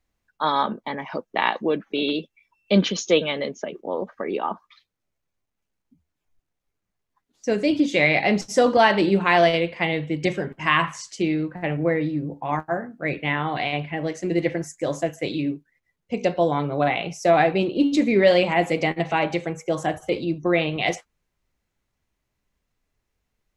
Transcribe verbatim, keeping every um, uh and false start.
Um, and I hope that would be interesting and insightful for you all. So thank you, Sherry. I'm so glad that you highlighted kind of the different paths to kind of where you are right now and kind of like some of the different skill sets that you picked up along the way. So, I mean, each of you really has identified different skill sets that you bring as